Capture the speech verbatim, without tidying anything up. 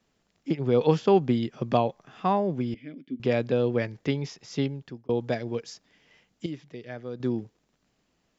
It will also be about how we help together when things seem to go backwards, if they ever do.